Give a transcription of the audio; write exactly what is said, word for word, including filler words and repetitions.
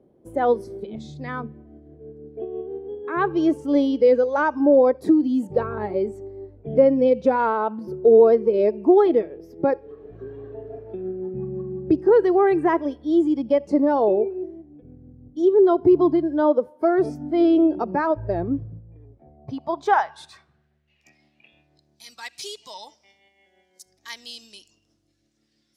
sells fish. Now, obviously, there's a lot more to these guys than their jobs or their goiters. But because they weren't exactly easy to get to know, even though people didn't know the first thing about them, people judged. And by people, I mean me.